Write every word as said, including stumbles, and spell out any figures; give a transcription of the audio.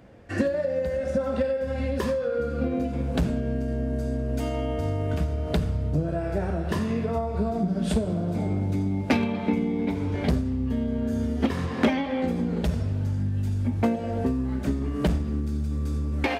Desde que reason, but I gotta keep on going strong.